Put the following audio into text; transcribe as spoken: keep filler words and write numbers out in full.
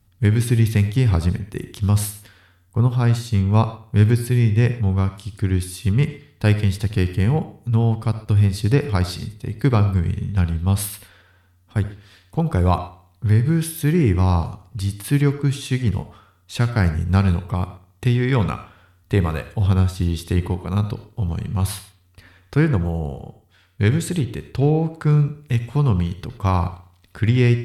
ウェブスリー 戦記始めていきます。この配信は ウェブスリー でもがき苦しみ、体験した経験をノーカット編集で配信していく番組になります。はい。今回は ウェブスリー は実力主義の社会になるのかっていうようなテーマでお話ししていこうかなと思います。というのも ウェブスリー ってトークンエコノミーとかクリエイ